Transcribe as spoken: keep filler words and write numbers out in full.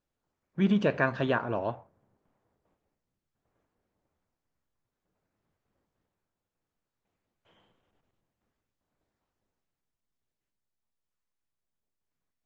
วิธีจัดการขยะเหรอ